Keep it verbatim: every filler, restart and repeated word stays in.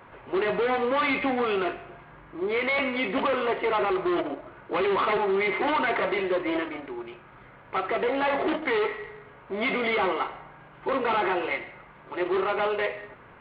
mu ne boo moytuwul nag ñeneen ñi dugal la ci ragal boobu wa yuxawwifunaka billadina min duni parce que dañ lay xuppee ñi dul yàlla pour nga ragal leen mu ne bul ragal de